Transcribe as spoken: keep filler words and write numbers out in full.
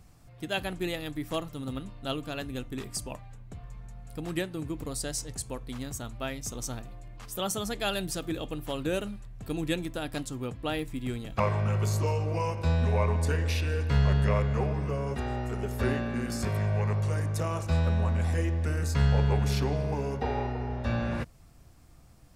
Kita akan pilih yang M P four teman-teman, lalu kalian tinggal pilih export. Kemudian tunggu proses exportingnya sampai selesai. Setelah selesai kalian bisa pilih open folder, kemudian kita akan coba play videonya.